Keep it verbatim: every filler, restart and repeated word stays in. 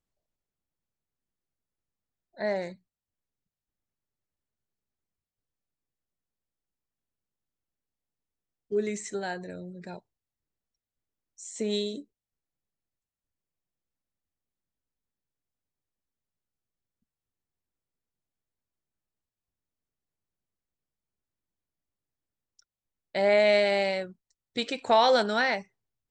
É. Polícia e Ladrão, legal. Sim. É. Pique e Cola, não é?